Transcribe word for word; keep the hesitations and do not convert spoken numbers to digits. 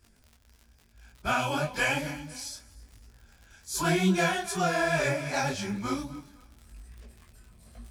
Power dance, swing and sway as you move.